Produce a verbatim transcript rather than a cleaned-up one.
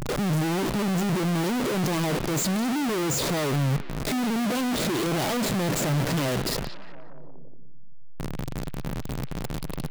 können Sie den Link unterhalb des Videos folgen. Vielen Dank für Ihre Aufmerksamkeit.